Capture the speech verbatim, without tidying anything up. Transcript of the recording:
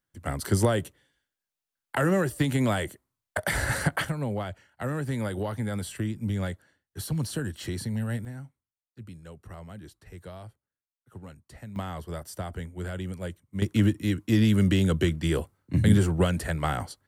pounds. Cause like, I remember thinking like, I don't know why. I remember thinking like walking down the street and being like, if someone started chasing me right now, it'd be no problem. I just take off. I could run ten miles without stopping, without even like, it even, it even being a big deal. Mm-hmm. I can just run ten miles.